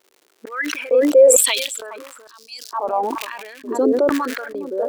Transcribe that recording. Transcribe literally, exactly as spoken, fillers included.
world heritage साइटफोर, Amer खरं आरो जन्तर मन्तरनिबो